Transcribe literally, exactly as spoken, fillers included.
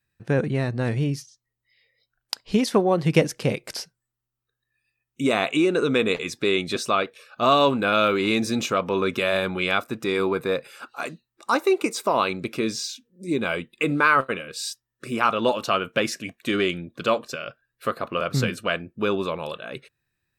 But yeah, no, he's he's the one who gets kicked. Yeah, Ian at the minute is being just like, oh no, Ian's in trouble again. We have to deal with it. I I think it's fine because, you know, in Marinus, he had a lot of time of basically doing the Doctor for a couple of episodes mm. when Will was on holiday.